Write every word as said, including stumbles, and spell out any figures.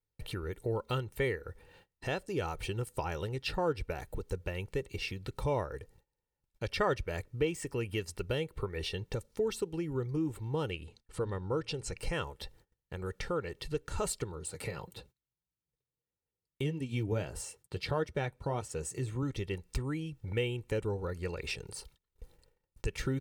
inaccurate or unfair, have the option of filing a chargeback with the bank that issued the card. A chargeback basically gives the bank permission to forcibly remove money from a merchant's account and return it to the customer's account. In the U S, the chargeback process is rooted in three main federal regulations: the Truth